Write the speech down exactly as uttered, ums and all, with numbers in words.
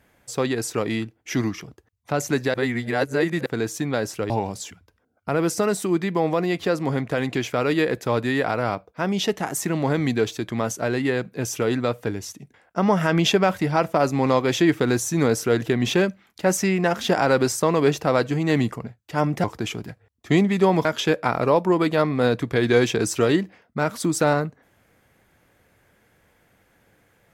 سای اسرائیل شروع شد. فصل جدیدی جدیدی در فلسطین و اسرائیل آغاز شد. عربستان سعودی به عنوان یکی از مهمترین کشورهای اتحادیه عرب همیشه تأثیر مهمی داشته تو مسئله اسرائیل و فلسطین. اما همیشه وقتی حرف از مناقشه فلسطین و اسرائیل که میشه، کسی نقش عربستان رو بهش توجهی نمیکنه. کم تاخته شده. تو این ویدیو نقش اعراب رو بگم تو پیدایش اسرائیل، مخصوصاً